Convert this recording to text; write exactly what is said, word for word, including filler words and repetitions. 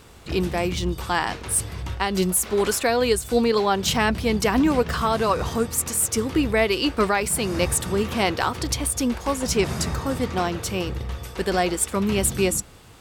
invasion plans. And in sport, Australia's Formula One champion Daniel Ricciardo hopes to still be ready for racing next weekend after testing positive to COVID nineteen. With the latest from the S B S